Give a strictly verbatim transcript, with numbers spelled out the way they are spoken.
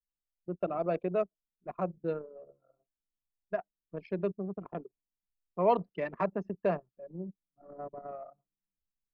فضلت العبها كده لحد، لا مش ده فتره حلوه، فبرضه يعني حتى سبتها، فاهمني؟ ما ما